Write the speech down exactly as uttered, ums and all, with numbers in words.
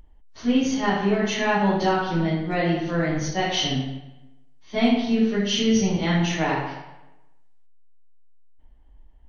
Please have your travel document ready for inspection. Thank you for choosing Amtrak.